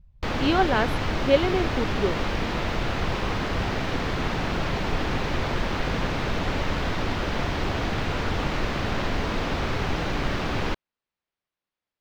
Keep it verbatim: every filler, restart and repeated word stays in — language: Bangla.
ইওলাস হেলেনের পুত্র।